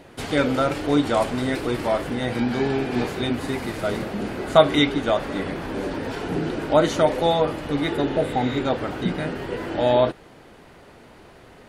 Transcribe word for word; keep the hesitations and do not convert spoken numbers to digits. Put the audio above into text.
के अंदर कोई जात नहीं है, कोई बात नहीं है। हिंदू, मुस्लिम, सिख, ईसाई सब एक ही जात के हैं और इस शौक को, क्योंकि कल्प ऑफ फैमिली का प्रतीक है और